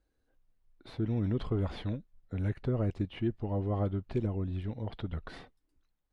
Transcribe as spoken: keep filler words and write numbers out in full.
Selon une autre version, l'acteur a été tué pour avoir adopté la religion orthodoxe.